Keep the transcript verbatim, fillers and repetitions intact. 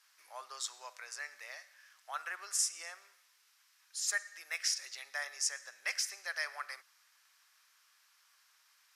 all those who were present there, Honorable C M set the next agenda and he said the next thing that I want him